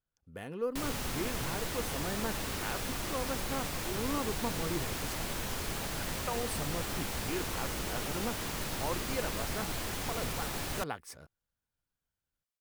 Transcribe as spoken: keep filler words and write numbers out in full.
बेङ्गलोरमा भिडभाडको समयमा ट्राफिकको अवस्था पूर्ण रूपमा बढिरहेको छ। घन्टौँसम्म ती भिडभाड सडकहरूमा अड्किएर बस्न मलाई वाक्क लाग्छ।